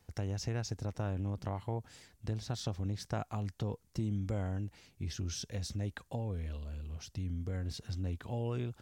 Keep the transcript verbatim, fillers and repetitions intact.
Talla Sera se trata del nuevo trabajo del saxofonista alto Tim Berne y sus Snake Oil. Los Tim Berne's Snake Oil